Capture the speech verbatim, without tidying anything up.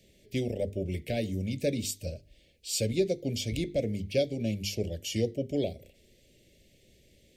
republicà i unitarista s'havia d'aconseguir per mitjà d'una insurrecció popular.